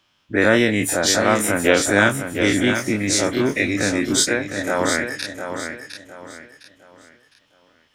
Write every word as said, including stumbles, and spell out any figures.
Beraien hitza zabaltzen jartzean, biriktimizatu egiten dituzte eta horrek.